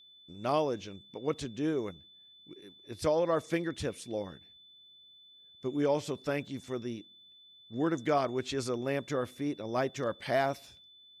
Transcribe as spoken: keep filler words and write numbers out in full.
knowledge and what to do, and it's all at our fingertips, Lord. But we also thank you for the Word of God, which is a lamp to our feet, a light to our path.